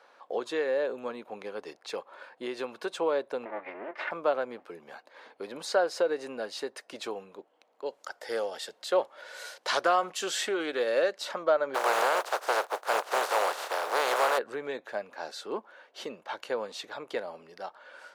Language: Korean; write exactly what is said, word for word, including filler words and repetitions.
어제 음원이 공개가 됐죠. 예전부터 좋아했던 곡인 찬바람이 불면 요즘 쌀쌀해진 날씨에 듣기 좋은 것 같아요 하셨죠. 다다음 주 수요일에 찬바람이 불면 작사 작곡한 김성호 씨하고 이번에 리메이크한 가수 흰 박혜원 씨가 함께 나옵니다.